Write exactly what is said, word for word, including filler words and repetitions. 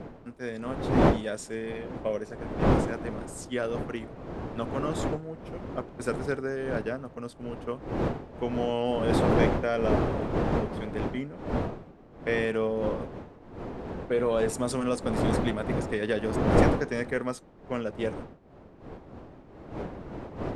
bastante de noche y hace favorece a que el clima sea demasiado frío. No conozco mucho, a pesar de ser de allá, no conozco mucho cómo eso afecta a la producción del vino, pero, pero es más o menos las condiciones climáticas que hay allá. Yo siento que tiene que ver más con la tierra.